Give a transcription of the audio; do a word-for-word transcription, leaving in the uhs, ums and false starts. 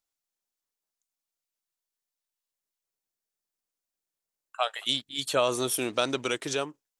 Kanka iyi, iyi ki ağzına sürüyorum. Ben de bırakacağım.